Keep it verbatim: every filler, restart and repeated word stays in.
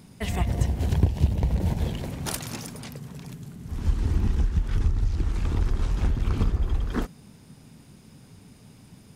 Perfekt.